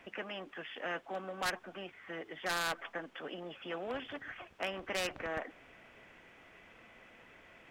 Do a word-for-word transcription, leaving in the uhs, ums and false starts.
medicamentos, como o Marco disse, já, portanto, inicia hoje a entrega